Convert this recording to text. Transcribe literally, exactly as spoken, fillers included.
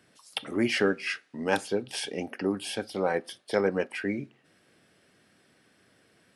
Research methods include satellite telemetry.